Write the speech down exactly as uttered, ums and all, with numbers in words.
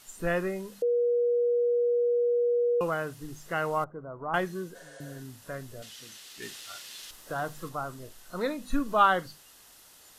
setting as the Skywalker that rises, and then Ben Dempsey big time. That's the vibe I'm getting. I'm getting two vibes